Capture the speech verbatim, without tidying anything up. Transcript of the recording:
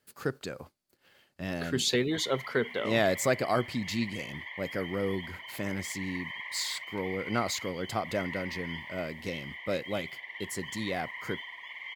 Crypto. And Crusaders of Crypto. Yeah, it's like an R P G game, like a rogue fantasy scroller, not scroller, top-down dungeon uh, game, but like it's a D-app crypt,